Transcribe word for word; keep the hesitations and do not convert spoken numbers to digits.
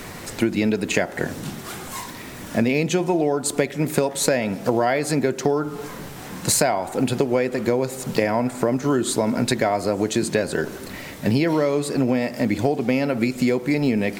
through the end of the chapter. And the angel of the Lord spake unto Philip, saying, Arise and go toward the south unto the way that goeth down from Jerusalem unto Gaza, which is desert. And he arose and went, and behold, a man of Ethiopian eunuch,